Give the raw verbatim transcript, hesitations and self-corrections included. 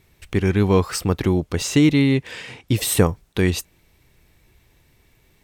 В перерывах смотрю по серии, и все. То есть